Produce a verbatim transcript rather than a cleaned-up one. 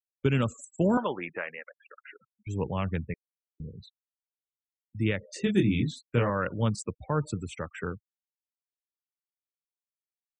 But in a formally dynamic structure, which is what Lonergan thinks it is, the activities that are at once the parts of the structure